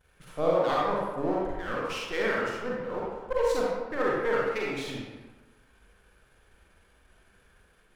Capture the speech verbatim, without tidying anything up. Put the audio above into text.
fall down a four pair of stairs, you know, but it's a very rare case, and